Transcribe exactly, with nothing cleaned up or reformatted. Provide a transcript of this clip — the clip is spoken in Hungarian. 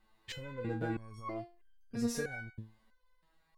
és ha nem lenne benne ez a, ez a szerelmi